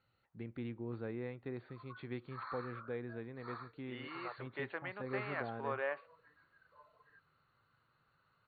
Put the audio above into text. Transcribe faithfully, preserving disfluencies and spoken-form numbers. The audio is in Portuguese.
bem perigoso aí, é interessante a gente ver que a gente pode ajudar eles ali, né? Mesmo que... Isso, porque também não tem ajudar, as florestas. Né?